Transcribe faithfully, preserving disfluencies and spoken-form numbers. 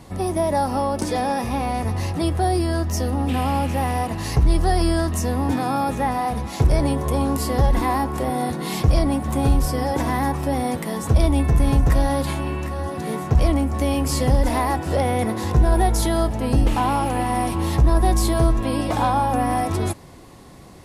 Be there to hold your hand. Need for you to know that. Need for you to know that anything should happen. Anything should happen. Cause anything could. If anything should happen, know that you'll be alright. Know that you'll be alright. Just